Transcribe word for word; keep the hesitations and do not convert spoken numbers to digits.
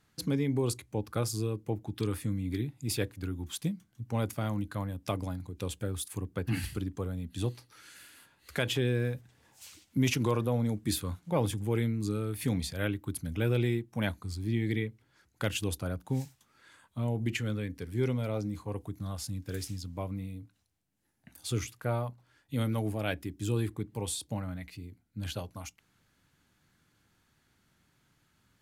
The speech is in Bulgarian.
Сме един български подкаст за поп-култура, филми, игри и всякакви други глупости. И поне това е уникалният таглайн, който успя да створя пет минути преди първия епизод. Така че Мишо горе-долу ни описва. Когато си говорим за филми, сериали, които сме гледали, понякога за видеоигри, макар че доста рядко. А, обичаме да интервюираме разни хора, които на нас са интересни и забавни. Също така имаме много варайти епизоди, в които просто спомняме някакви неща от нашото.